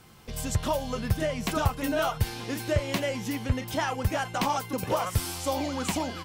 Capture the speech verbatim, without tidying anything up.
It's colder, the days darken up. This day and age, even the coward got the heart to bust. So who is who?